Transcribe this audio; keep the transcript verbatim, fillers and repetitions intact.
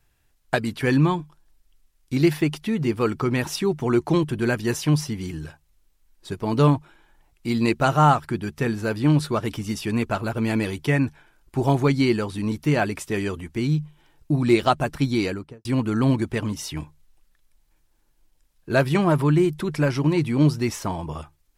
Habituellement, il effectue des vols commerciaux pour le compte de l'aviation civile. Cependant, il n'est pas rare que de tels avions soient réquisitionnés par l'armée américaine pour envoyer leurs unités à l'extérieur du pays ou les rapatrier à l'occasion de longues permissions. L'avion a volé toute la journée du onze décembre